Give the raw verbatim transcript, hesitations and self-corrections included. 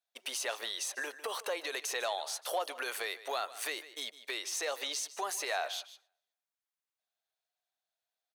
V I P Service, le portail de l'excellence. w w w point v i p service point c h